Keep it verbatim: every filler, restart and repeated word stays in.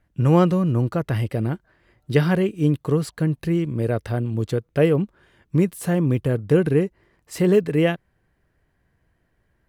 ᱱᱚᱣᱟ ᱫᱚ ᱱᱚᱝᱠᱟ ᱛᱟᱦᱮᱸ ᱠᱟᱱᱟ ᱡᱟᱦᱟᱸᱨᱮ ᱤᱧ ᱠᱨᱚᱥ ᱠᱟᱱᱴᱨᱤ ᱢᱮᱨᱟᱛᱷᱚᱱ ᱢᱩᱪᱟᱹᱫ ᱛᱟᱭᱚᱢ ᱢᱤᱛᱥᱟᱭ ᱢᱤᱴᱟᱨ ᱫᱟᱹᱲ ᱨᱮ ᱥᱮᱞᱮᱫ ᱨᱮᱭᱟᱜ